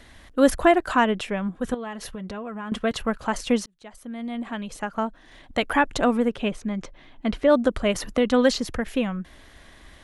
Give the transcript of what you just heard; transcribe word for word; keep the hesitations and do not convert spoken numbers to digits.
It was quite a cottage room, with a lattice window, around which were clusters of jessamine and honeysuckle that crept over the casement and filled the place with their delicious perfume.